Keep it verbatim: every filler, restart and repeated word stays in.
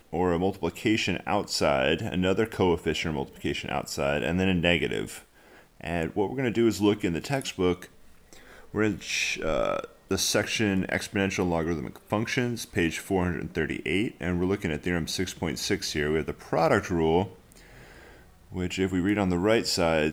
or a multiplication outside, another coefficient or multiplication outside, and then a negative. And what we're going to do is look in the textbook. We're in uh, the section exponential and logarithmic functions, page four hundred thirty-eight, and we're looking at theorem six point six here. We have the product rule, which if we read on the right side,